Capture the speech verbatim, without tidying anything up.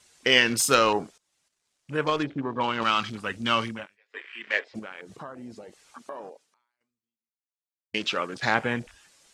And so they have all these people going around. He was like, no, he met, he met some guy at the party. He's like, oh, nature, all this happened.